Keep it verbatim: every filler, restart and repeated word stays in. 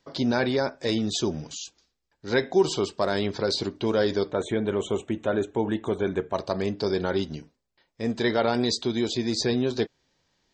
maquinaria e insumos. Recursos para infraestructura y dotación de los hospitales públicos del departamento de Nariño. Entregarán estudios y diseños de